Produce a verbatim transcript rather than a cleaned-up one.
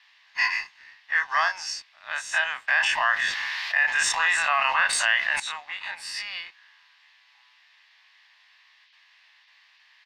It runs a set of benchmarks and displays it on a website, and so we can see